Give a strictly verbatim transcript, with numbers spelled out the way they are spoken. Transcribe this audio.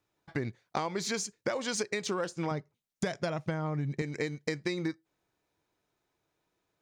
Um, it's just, that was just an interesting, like, stat that I found and, and, and, and thing that